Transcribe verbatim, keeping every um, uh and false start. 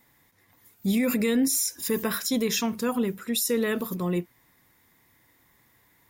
Jürgens fait partie des chanteurs les plus célèbres dans les